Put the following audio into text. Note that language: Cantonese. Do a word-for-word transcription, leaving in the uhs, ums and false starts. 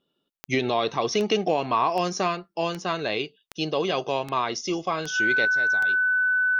原來頭先經過馬鞍山安山里，見到有個賣燒番薯嘅車仔